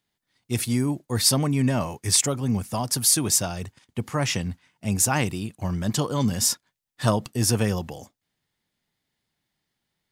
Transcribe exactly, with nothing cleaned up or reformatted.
If you or someone you know is struggling with thoughts of suicide, depression, anxiety, or mental illness, help is available.